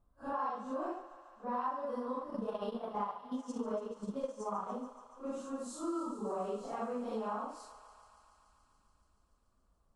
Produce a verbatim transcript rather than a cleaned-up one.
Could I do it, rather than look again at that easy way to his life, which was smooth way to everything else?